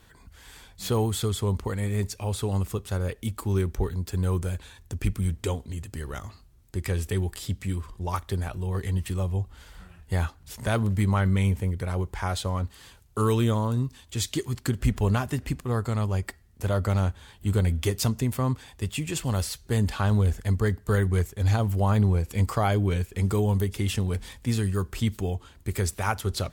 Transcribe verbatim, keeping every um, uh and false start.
So, so, so important. And it's also on the flip side of that, equally important to know that the people you don't need to be around, because they will keep you locked in that lower energy level. Yeah, so that would be my main thing that I would pass on early on. Just get with good people, not that people are going to like, that are going to, you're going to get something from, that you just want to spend time with and break bread with and have wine with and cry with and go on vacation with. These are your people, because that's what's up.